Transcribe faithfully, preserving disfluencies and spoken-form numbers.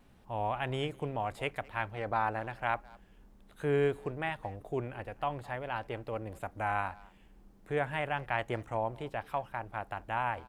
อ๋ออันนี้คุณหมอเช็คกับทางพยาบาลแล้วนะครับคือคุณแม่ของคุณอาจจะต้องใช้เวลาเตรียมตัวหนึ่งสัปดาห์เพื่อให้ร่างกายเตรียมพร้อมที่จะเข้าการผ่าตัดได้